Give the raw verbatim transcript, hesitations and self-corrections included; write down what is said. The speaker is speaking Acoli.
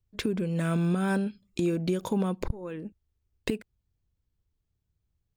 tudu nam man i odiko mapol.